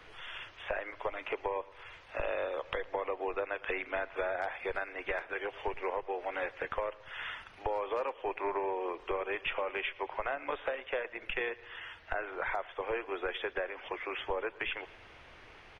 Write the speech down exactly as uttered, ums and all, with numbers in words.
سعی میکنن که با بالا بردن قیمت و احیانا نگهداری خودروها به عنوان احتکار بازار خودرو رو داره چالش بکنن. ما سعی کردیم که از هفته های گذشته در این خصوص وارد بشیم.